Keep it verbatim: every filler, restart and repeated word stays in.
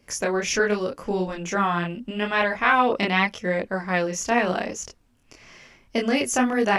that were sure to look cool when drawn, no matter how inaccurate or highly stylized. In late summer that